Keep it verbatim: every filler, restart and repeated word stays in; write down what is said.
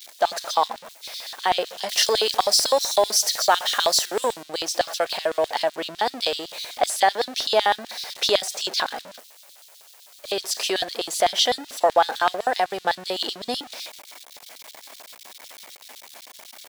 dot com. I actually also host Clubhouse Room with Doctor Carol every Monday at seven p m P S T time. It's Q and A session for one hour every Monday evening.